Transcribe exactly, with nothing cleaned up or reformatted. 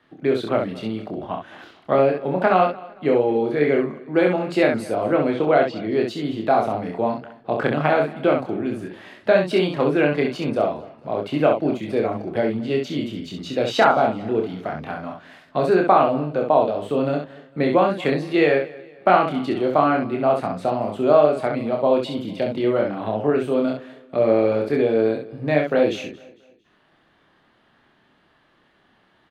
六十块美金一股哈。呃，我们看到有这个 Raymond James 啊，认为说未来几个月记忆体大厂美光哦，可能还要一段苦日子，但建议投资人可以尽早哦提早布局这档股票，迎接记忆体景气在下半年落底反弹哦。好，这是霸龙的报道说呢，美光是全世界半导体解决方案领导厂商哦，主要产品要包括记忆体像 D RAM 啊，或者说呢，呃，这个 N A N D Flash。